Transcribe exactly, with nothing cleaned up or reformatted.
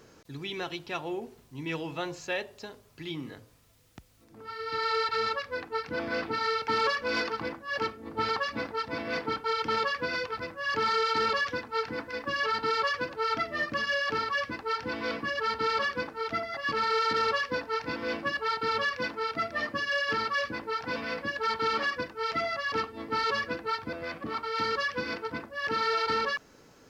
Louis-Marie Carreau, numéro vingt-sept, Pline.